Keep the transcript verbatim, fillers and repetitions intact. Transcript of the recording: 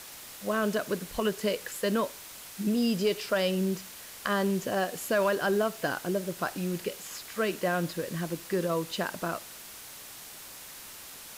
wound up with the politics. They're not media trained. And uh, so I, I love that. I love the fact you would get straight down to it and have a good old chat about